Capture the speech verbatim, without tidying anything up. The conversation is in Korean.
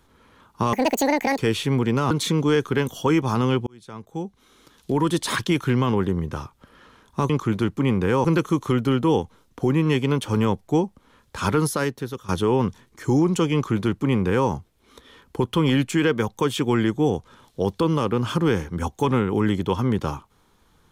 아, 근데 그 친구는 그런 게시물이나 그런 친구의 글엔 거의 반응을 보이지 않고 오로지 자기 글만 올립니다. 아, 글들 뿐인데요. 근데 그 글들도 본인 얘기는 전혀 없고 다른 사이트에서 가져온 교훈적인 글들 뿐인데요. 보통 일주일에 몇 건씩 올리고 어떤 날은 하루에 몇 건을 올리기도 합니다.